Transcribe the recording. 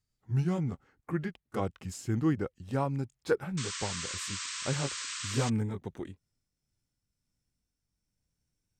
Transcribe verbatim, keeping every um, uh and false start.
ꯃꯤꯌꯥꯝꯅ ꯀ꯭ꯔꯦꯗꯤꯠ ꯀꯥꯔꯗꯀꯤ ꯁꯦꯟꯗꯣꯏꯗ ꯌꯥꯝꯅ ꯆꯠꯍꯟꯕ ꯄꯥꯝꯕ ꯑꯁꯤ ꯑꯩꯍꯥꯛ ꯌꯥꯝꯅ ꯉꯛꯄ ꯄꯣꯛꯏ ꯫